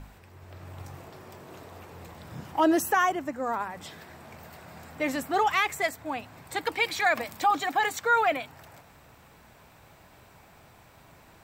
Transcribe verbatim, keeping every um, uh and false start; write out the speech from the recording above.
On the side of the garage, there's this little access point. Took a picture of it. Told you to put a screw in it.